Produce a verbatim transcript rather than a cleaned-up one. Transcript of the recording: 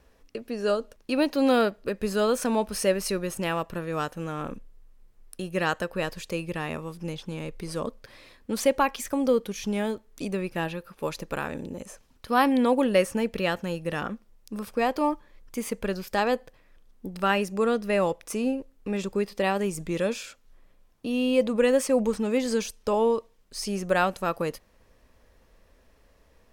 епизод. Името на епизода само по себе си обяснява правилата на играта, която ще играя в днешния епизод. Но все пак искам да уточня и да ви кажа какво ще правим днес. Това е много лесна и приятна игра, в която ти се предоставят два избора, две опции, между които трябва да избираш. И е добре да се обосновиш защо си избрал това, което.